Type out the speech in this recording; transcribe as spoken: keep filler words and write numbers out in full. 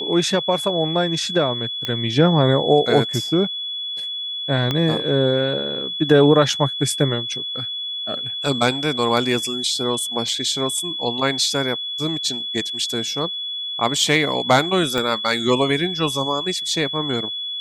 O işi yaparsam online işi devam ettiremeyeceğim. Hani o o Evet. kötü. Yani Ha, eee, bir de uğraşmak da istemiyorum çok da. Öyle. tabii ben de normalde yazılım işleri olsun, başka işler olsun online işler yaptığım için geçmişte ve şu an. Abi şey o ben de o yüzden abi ben yola verince o zamanı hiçbir şey yapamıyorum.